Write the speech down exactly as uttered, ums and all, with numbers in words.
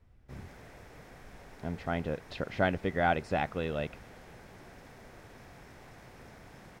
I'm trying to tr trying to figure out exactly like